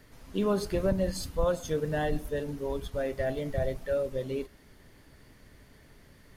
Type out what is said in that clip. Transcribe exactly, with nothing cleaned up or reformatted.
He was given his first juvenile film roles by Italian director Valerio Mattei.